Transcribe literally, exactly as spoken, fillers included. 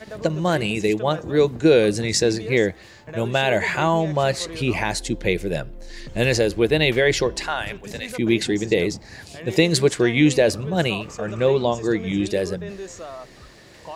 the money, they want real goods, and he says here, no matter how much he has to pay for them. And it says, within a very short time, within a few weeks or even days, the things which were used as money are no longer used as a